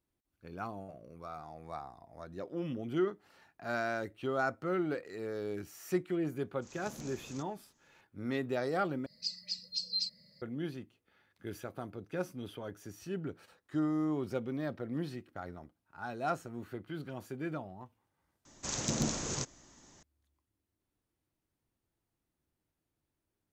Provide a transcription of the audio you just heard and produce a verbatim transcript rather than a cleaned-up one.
Et là, on va on va on va dire: «Oh mon Dieu!» heu, que Apple, heu, sécurise des podcasts, les finance, mais derrière les mecs Apple Music. Que certains podcasts ne sont accessibles qu'aux abonnés Apple Music, par exemple. Ah là, ça vous fait plus grincer des dents, hein.